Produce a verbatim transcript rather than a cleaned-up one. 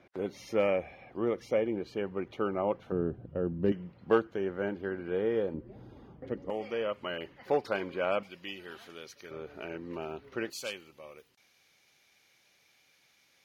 It's uh, real exciting to see everybody turn out for our big birthday event here today, and took the whole day off my full-time job to be here for this, because I'm uh, pretty excited about it.